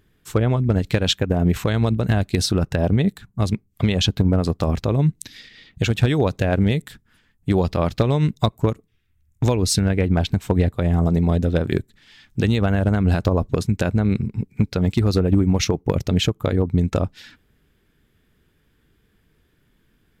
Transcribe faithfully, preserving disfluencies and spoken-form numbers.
folyamatban, egy kereskedelmi folyamatban elkészül a termék, az, a mi esetünkben az a tartalom, és hogyha jó a termék, jó a tartalom, akkor valószínűleg egymásnak fogják ajánlani majd a vevők. De nyilván erre nem lehet alapozni, tehát nem, nem tudom én, kihozol egy új mosóport, ami sokkal jobb, mint a